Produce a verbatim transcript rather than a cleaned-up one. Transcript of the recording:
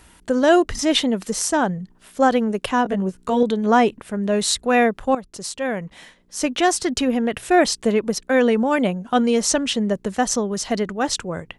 The low position of the sun, flooding the cabin with golden light from those square ports astern, suggested to him at first that it was early morning, on the assumption that the vessel was headed westward.